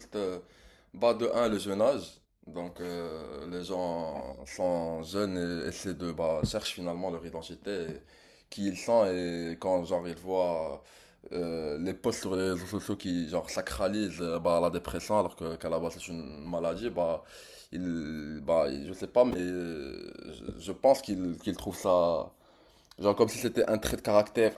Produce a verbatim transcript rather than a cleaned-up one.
euh, bah, de un, le jeune âge. Donc, euh, les gens sont jeunes et essaient de, bah, cherchent finalement leur identité, qui ils sont, et quand, genre, ils voient euh, les posts sur les réseaux sociaux qui, genre, sacralisent euh, bah, la dépression, alors que, qu'à la base c'est une maladie, bah, ils, bah, je sais pas, mais euh, je, je pense qu'ils qu'ils trouvent ça, genre, comme si c'était un trait de caractère